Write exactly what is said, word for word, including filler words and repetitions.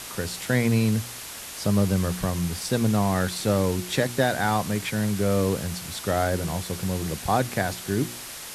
Chris Training. Some of them are from the seminar. So check that out. Make sure and go and subscribe, and also come over to the podcast group